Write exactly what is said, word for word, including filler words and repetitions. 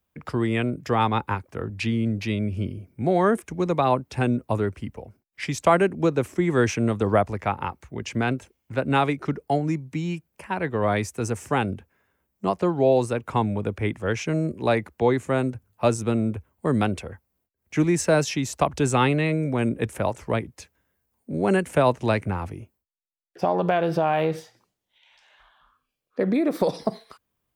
Korean drama actor Jean Jin-hee morphed with about ten other people. She started with the free version of the Replika app, which meant that Navi could only be categorized as a friend, not the roles that come with a paid version, like boyfriend, husband, or mentor. Julie says she stopped designing when it felt right, when it felt like Navi. It's all about his eyes. They're beautiful.